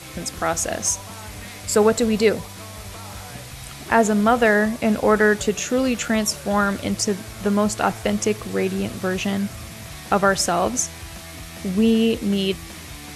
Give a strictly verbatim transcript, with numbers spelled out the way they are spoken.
process. So what do we do? As a mother, in order to truly transform into the most authentic, radiant version of ourselves, we need